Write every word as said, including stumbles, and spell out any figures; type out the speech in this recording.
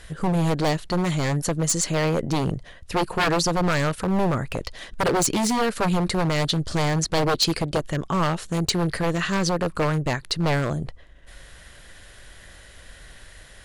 whom he had left in the hands of Missus Harriet Dean, three-quarters of a mile from Newmarket, but it was easier for him to imagine plans by which he could get them off than to incur the hazard of going back to Maryland.